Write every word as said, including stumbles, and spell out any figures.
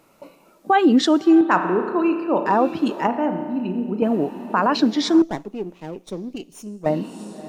欢迎收听 W Q E Q L P F M 一零五点五法拉盛之声广播电台整点新闻。